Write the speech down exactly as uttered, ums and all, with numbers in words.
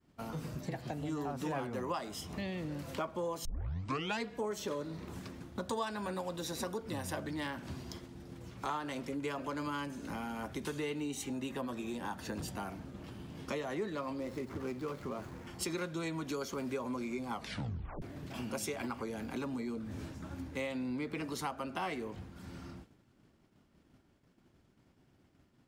uh, you do otherwise. Mm. Tapos, the live portion, natuwa naman ako doon sa sagot niya. Sabi niya, ah, naintindihan ko naman, uh, Tito Dennis, hindi ka magiging action star. Kaya yun lang ang message ko kay Joshua. Siguraduhin mo, Joshua, hindi ako magiging action. Kasi anak ko yan, alam mo yun. And may pinag-usapan tayo.